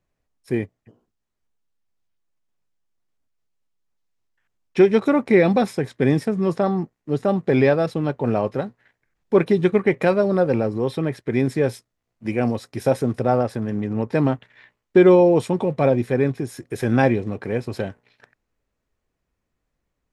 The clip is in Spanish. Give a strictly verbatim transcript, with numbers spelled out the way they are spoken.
Sí. Yo, yo creo que ambas experiencias no están, no están peleadas una con la otra, porque yo creo que cada una de las dos son experiencias, digamos, quizás centradas en el mismo tema, pero son como para diferentes escenarios, ¿no crees? O sea,